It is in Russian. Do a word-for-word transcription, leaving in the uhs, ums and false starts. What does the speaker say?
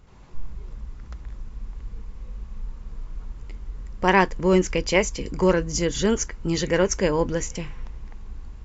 парад воинской части город дзержинск нижегородской области